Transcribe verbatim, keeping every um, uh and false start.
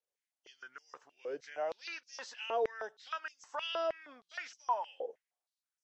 in the Northwoods, and our lead this hour coming from baseball.